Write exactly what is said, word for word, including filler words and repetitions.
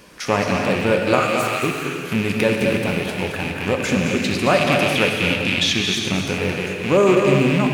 try and divert life from the Geltelitanit volcanic eruption, which is likely to threaten the Sudastranta Road in the not